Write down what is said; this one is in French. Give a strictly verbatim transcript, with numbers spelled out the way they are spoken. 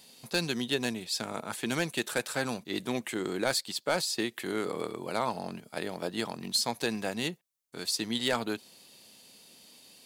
centaines de milliers d'années. C'est un, un phénomène qui est très très long. Et donc euh, là, ce qui se passe, c'est que, euh, voilà, en, allez, on va dire en une centaine d'années, euh, ces milliards de